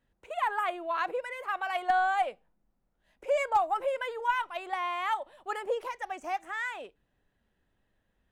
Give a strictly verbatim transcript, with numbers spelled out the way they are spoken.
พี่อะไรวะพี่ไม่ได้ทำอะไรเลยพี่บอกว่าพี่ไม่ว่างไปแล้ววันนั้นพี่แค่จะไปเช็คให้